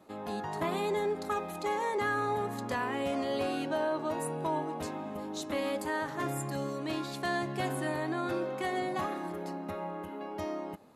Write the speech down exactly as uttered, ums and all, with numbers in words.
Die Tränen tropften auf dein Leberwurstbrot. Später hast du mich vergessen und gelacht.